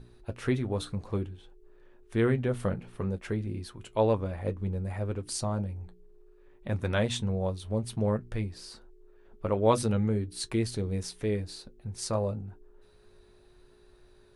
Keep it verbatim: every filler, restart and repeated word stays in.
A treaty was concluded, very different from the treaties which Oliver had been in the habit of signing, and the nation was once more at peace, but it was in a mood scarcely less fierce and sullen